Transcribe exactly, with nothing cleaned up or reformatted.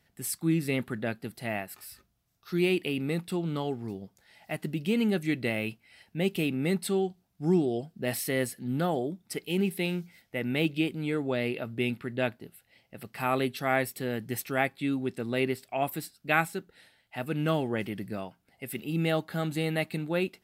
The squeeze and productive tasks. Create a mental no rule. At the beginning of your day, make a mental rule that says no to anything that may get in your way of being productive. If a colleague tries to distract you with the latest office gossip, have a no ready to go. If an email comes in that can wait,